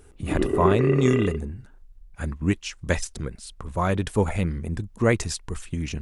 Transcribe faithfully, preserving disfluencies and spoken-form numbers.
He had fine new linen, and rich vestments provided for him in the greatest profusion.